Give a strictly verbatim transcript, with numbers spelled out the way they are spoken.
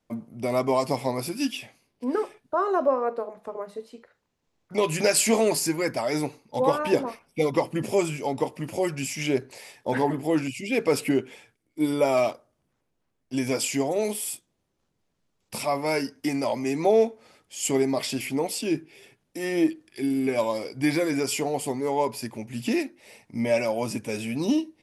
D'un laboratoire pharmaceutique? Non, pas un laboratoire pharmaceutique. Non, d'une assurance, c'est vrai, t'as raison. Encore pire. Voilà. C'est encore plus proche, du- encore plus proche du sujet. Encore plus proche du sujet parce que la, les assurances travaillent énormément sur les marchés financiers. Et leur- déjà, les assurances en Europe, c'est compliqué, mais alors aux États-Unis,